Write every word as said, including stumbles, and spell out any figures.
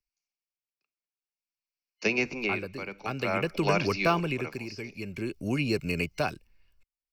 அல்லது அந்த இடத்துடன் ஒட்டாமல் இருக்கிறீர்கள் என்று ஊழியர் நினைத்தால்